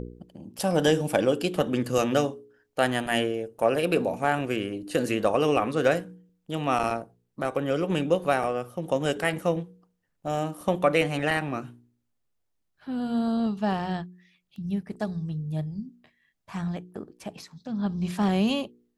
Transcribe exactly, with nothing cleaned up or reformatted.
Chắc là đây không phải lỗi kỹ thuật bình thường đâu. Tòa nhà này có lẽ bị bỏ hoang vì chuyện gì đó lâu lắm rồi đấy. Nhưng mà bà có nhớ lúc mình bước vào là không có người canh không? Ờ, không có đèn hành lang mà. Ờ, và hình như cái tầng mình nhấn thang lại tự chạy xuống tầng hầm thì phải.